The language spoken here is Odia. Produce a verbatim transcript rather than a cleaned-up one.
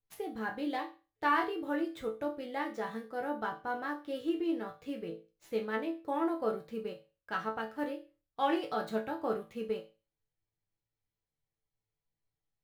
ସେ ଭାବିଲା, ତାରି ଭଳି ଛୋଟ ପିଲା ଯାହାଙ୍କର ବାପା ମା କେହି ବି ନଥିବେ, ସେମାନେ କ'ଣ କରୁଥିବେ, କାହା ପାଖରେ ଅଳି ଅଝଟ କରୁଥିବେ।